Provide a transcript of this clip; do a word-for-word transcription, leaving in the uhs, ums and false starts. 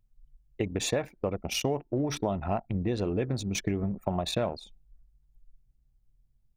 Ik besef dat ik in soad oerslang ha yn dizze libbensbeskriuwing fan mysels.